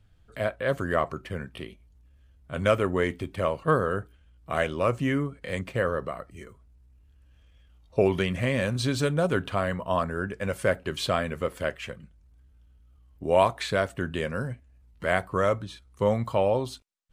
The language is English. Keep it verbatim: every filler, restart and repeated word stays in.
at every opportunity. Another way to tell her, I love you and care about you. Holding hands is another time-honored and effective sign of affection. Walks after dinner, back rubs, phone calls,